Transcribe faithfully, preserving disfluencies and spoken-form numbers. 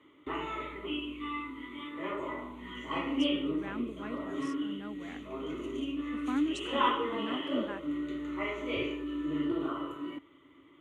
Around the White House or nowhere. The farmers' call will not come back.